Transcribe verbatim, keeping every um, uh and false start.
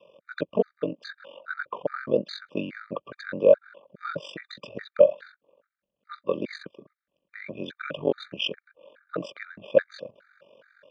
components and requirements of the young pretender were suited to his birth, not the least of them being his good horsemanship and skill in fencing.